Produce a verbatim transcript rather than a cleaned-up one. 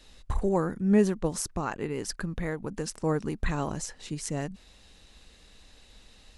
poor, miserable spot it is compared with this lordly palace," she said.